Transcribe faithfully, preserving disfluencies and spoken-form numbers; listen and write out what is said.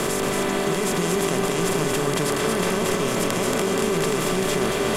This news is based on Georgia's current health state and may be into the future.